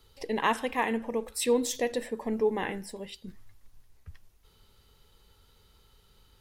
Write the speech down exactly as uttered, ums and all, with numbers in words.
in Afrika eine Produktionsstätte für Kondome einzurichten.